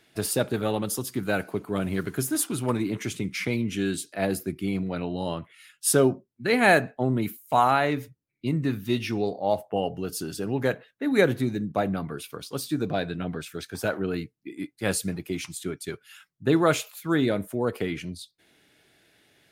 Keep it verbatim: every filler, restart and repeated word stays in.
deceptive elements. Let's give that a quick run here, because this was one of the interesting changes as the game went along. So they had only five individual off-ball blitzes, and we'll get, maybe we got to do them by numbers first. Let's do the by the numbers first, because that really it has some indications to it too. They rushed three on four occasions.